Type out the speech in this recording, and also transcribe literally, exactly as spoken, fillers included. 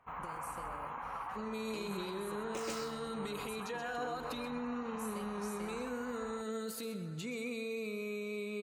ترميهم بحجارة من سجيل